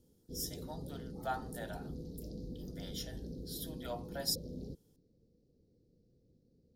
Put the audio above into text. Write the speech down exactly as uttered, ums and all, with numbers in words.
Secondo il Vanderaan, invece, studiò presso